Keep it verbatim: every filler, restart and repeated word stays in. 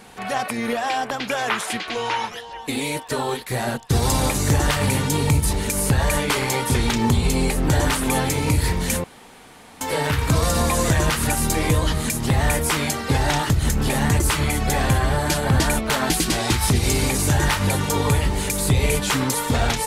Когда ты рядом, даришь тепло. И только тонкая нить соединит нас двоих. Этот город застыл для тебя, для тебя. Пусть найти за тобой все чувства.